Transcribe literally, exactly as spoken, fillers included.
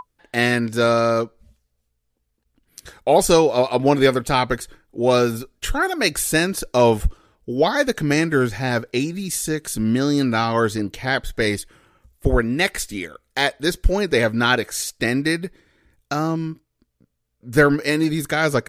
And uh, also, uh, one of the other topics was trying to make sense of why the Commanders have eighty-six million dollars in cap space for next year. At this point, they have not extended um, their, any of these guys. Like